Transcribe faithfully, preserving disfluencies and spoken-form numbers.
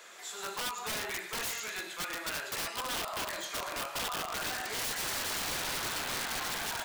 So the bug's going to be finished within twenty minutes. I'm not fucking strong enough.